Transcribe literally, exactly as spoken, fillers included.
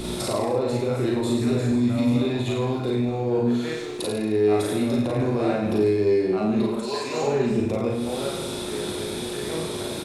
hasta ahora sí que tenemos seis días muy difíciles. Yo tengo, eh, estoy intentando mediante un doctor intentar